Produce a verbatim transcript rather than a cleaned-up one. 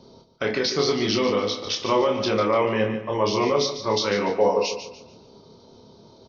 Aquestes emissores es troben generalment en les zones dels aeroports.